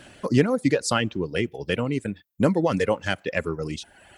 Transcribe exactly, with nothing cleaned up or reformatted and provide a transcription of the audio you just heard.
You know, if you get signed to a label, they don't even, number one, they don't have to ever release.